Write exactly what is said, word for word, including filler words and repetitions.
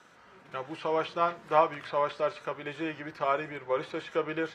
Ya bu savaştan daha büyük savaşlar çıkabileceği gibi tarihi bir barış da çıkabilir.